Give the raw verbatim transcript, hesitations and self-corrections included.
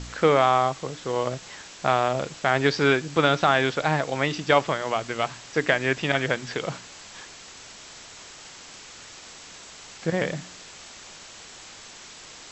课啊，或者说呃，反正就是不能上来就说，哎，我们一起交朋友吧，对吧？这感觉听上去很扯。对，